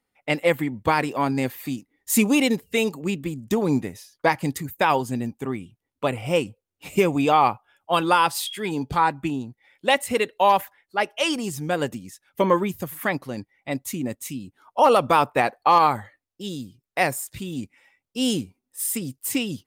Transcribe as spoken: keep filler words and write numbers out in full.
and everybody on their feet. See, we didn't think we'd be doing this back in two thousand three, but hey, here we are on live stream Podbean. Let's hit it off like eighties melodies from Aretha Franklin and Tina T. All about that R E S P E C T.